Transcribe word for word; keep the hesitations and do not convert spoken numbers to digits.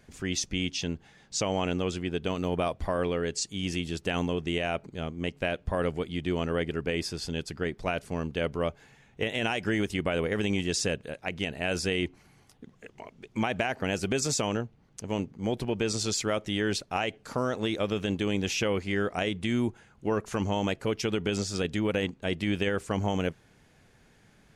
free speech and so on. And those of you that don't know about Parler, it's easy. Just download the app, uh, make that part of what you do on a regular basis, and it's a great platform, Deborah. And, and I agree with you, by the way, everything you just said. Again, as a my background as a business owner, I've owned multiple businesses throughout the years. I currently, other than doing the show here, I do work from home. I coach other businesses. I do what I, I do there from home. And if